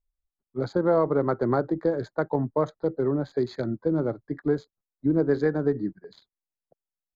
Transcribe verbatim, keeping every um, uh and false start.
La seva obra matemàtica està composta per una seixantena d'articles i una desena de llibres.